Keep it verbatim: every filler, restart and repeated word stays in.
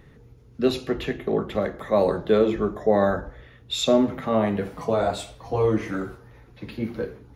This particular type collar does require some kind of clasp closure to keep it